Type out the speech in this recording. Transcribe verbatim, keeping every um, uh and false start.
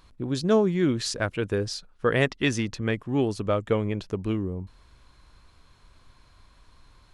It was no use, after this, for Aunt Izzie to make rules about going into the Blue Room.